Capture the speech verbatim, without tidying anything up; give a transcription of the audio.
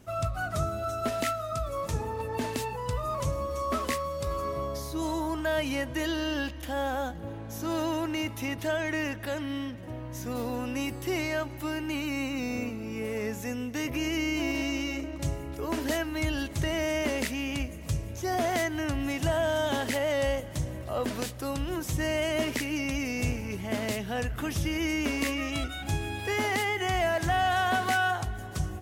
सूना ये दिल था, सूनी थी धड़कन, सूनी थी अपनी ये जिंदगी। तुम्हें मिलते ही चैन मिला है, अब तुमसे ही है हर खुशी।